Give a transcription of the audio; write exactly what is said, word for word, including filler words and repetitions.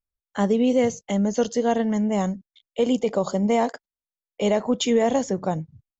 Adibidez, hemezortzigarren mendean, eliteko jendeak erakutsi beharra zeukan.